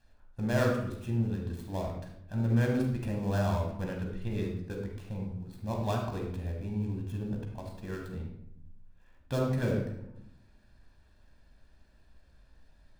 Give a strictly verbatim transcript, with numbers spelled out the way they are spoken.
The marriage was generally disliked, and the murmurs became loud when it appeared that the king was not likely to have any legitimate posterity. Dunkirk